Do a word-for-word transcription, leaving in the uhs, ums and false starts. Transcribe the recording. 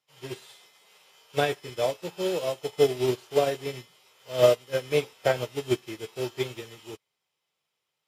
this knife in the alcohol, alcohol will slide in, uh, make kind of lubricate the whole thing, and it will